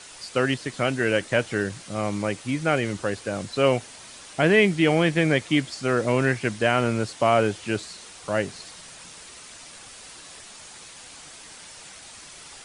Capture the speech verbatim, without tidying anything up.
It's thirty-six hundred at catcher. Um, like he's not even priced down. So I think the only thing that keeps their ownership down in this spot is just price.